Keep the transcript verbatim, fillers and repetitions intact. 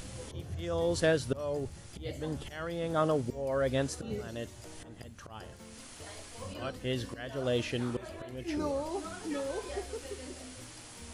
He feels as though he had been carrying on a war against the planet and had triumphed. But his gratulation was premature. No, no.